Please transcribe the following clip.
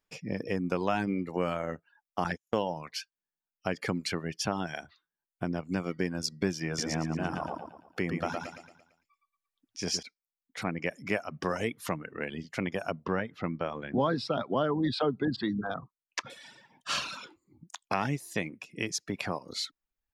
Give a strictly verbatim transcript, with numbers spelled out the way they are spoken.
in the land where I thought I'd come to retire, and I've never been as busy as I am now, being back. Just trying to get, get a break from it, really. Trying to get a break from Berlin. Why is that? Why are we so busy now? I think it's because